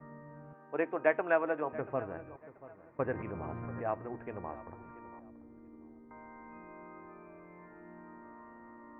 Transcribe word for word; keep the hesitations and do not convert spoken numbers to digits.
और एक तो डेटम लेवल है जो हम पे फर्ज है, फजर की नमाज कि आपने उठ के नमाज पढ़ा।